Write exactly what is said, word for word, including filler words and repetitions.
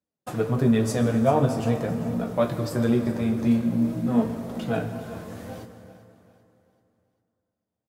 Bet man tie visiem ir galvenais, ir žinai, narkotikas tie dalykai, tai, tai, nu,